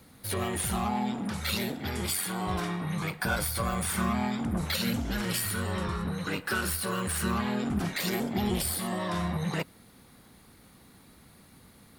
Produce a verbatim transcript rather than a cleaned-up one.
I'm from, keep me from, because I'm from, keep me from, because I'm from, keep me from.